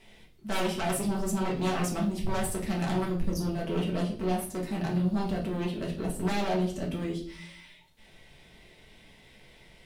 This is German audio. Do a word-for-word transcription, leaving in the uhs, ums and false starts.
Weil ich weiß, ich muss das nur mit mir ausmachen. Ich belaste keine andere Person dadurch oder ich belaste keinen anderen Hund dadurch oder ich belaste Nala nicht dadurch.